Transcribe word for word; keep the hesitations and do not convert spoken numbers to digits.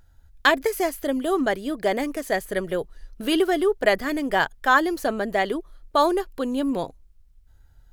అర్థశాస్త్రంలో మరియు గణాంక శాస్త్రంలో విలువలు ప్రధానంగా కాలం సంబంధాలు పౌనఃపున్యం మొ.